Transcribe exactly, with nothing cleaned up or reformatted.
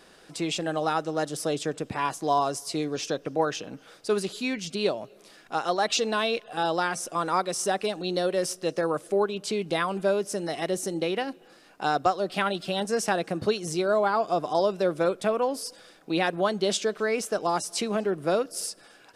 and allowed the legislature to pass laws to restrict abortion. So it was a huge deal. Uh, election night, uh, last on August second, we noticed that there were forty-two downvotes in the Edison data. Uh, Butler County, Kansas had a complete zero out of all of their vote totals. We had one district race that lost two hundred votes.